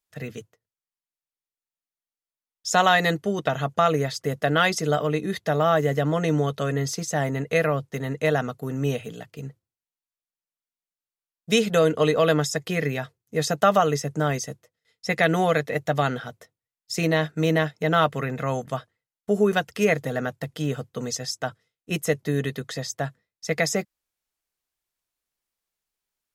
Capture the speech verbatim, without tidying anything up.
rivit. Salainen puutarha paljasti, että naisilla oli yhtä laaja ja monimuotoinen sisäinen eroottinen elämä kuin miehilläkin. Vihdoin oli olemassa kirja, jossa tavalliset naiset, sekä nuoret että vanhat, sinä, minä ja naapurin rouva, puhuivat kiertelemättä kiihottumisesta, itsetyydytyksestä sekä se